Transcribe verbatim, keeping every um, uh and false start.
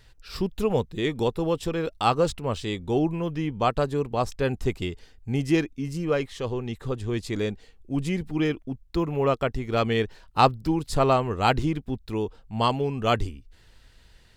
সূত্রমতে, গত বছরের আগস্ট মাসে গৌরনদী বাটাজোর বাসস্ট্যান্ড থেকে নিজের ইজিবাইকসহ নিখোঁজ হয়েছিলেন উজিরপুরের উত্তর মোড়াকাঠী গ্রামের আব্দুর ছালাম রাঢীর পুত্র মামুন রাঢী